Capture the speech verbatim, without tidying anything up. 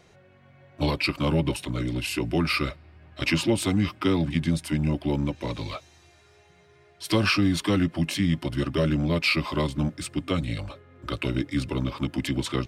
Младших народов становилось все больше, а число самих Кэл в единстве неуклонно падало. Старшие искали пути и подвергали младших разным испытаниям, готовя избранных на пути восхождения